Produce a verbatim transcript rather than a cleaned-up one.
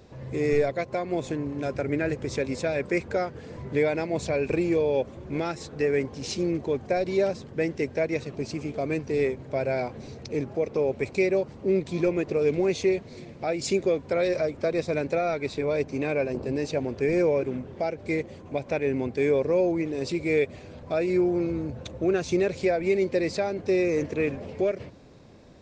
Eh, acá estamos en la terminal especializada de pesca, le ganamos al río más de veinticinco hectáreas, veinte hectáreas específicamente para el puerto pesquero, un kilómetro de muelle, hay cinco hectáreas a la entrada que se va a destinar a la Intendencia de Montevideo, va a haber un parque, va a estar el Montevideo Rowing, así que hay un, una sinergia bien interesante entre el puerto